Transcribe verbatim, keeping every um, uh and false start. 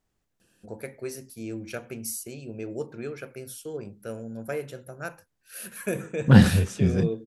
Qualquer coisa que eu já pensei, o meu outro eu já pensou, então não vai adiantar nada. Sim, sim. Eu,